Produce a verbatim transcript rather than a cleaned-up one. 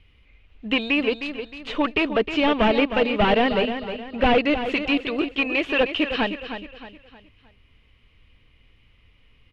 ਦਿੱਲੀ ਵਿੱਚ ਛੋਟੇ ਬੱਚਿਆਂ ਵਾਲੇ ਪਰਿਵਾਰਾਂ ਲਈ ਗਾਈਡਡ ਸਿਟੀ ਟੂਰ ਕਿੰਨੇ ਸੁਰੱਖਿਅਤ ਹਨ?